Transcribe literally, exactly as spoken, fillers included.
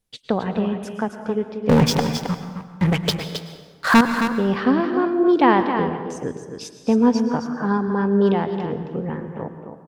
きっとあれ使ってるって言ってました。なんだっけ。は、えー、ハーマンミラーってやつ知ってますか？ハーマンミラーっていうブランド。